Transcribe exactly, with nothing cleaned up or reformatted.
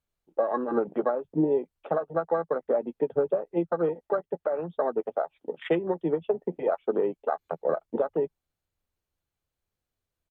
বা অন্যান্য ডিভাইস নিয়ে খেলাধুলা করার পর একটা অ্যাডিক্টেড হয়ে যায়। এইভাবে কয়েকটা প্যারেন্টস আমাদের কাছে আসলো। সেই মোটিভেশন থেকেই আসলে এই ক্লাবটা করা। যাতে